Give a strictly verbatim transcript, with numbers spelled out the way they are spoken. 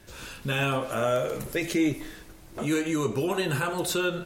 Now, uh, Vicky, you, you were born in Hamilton.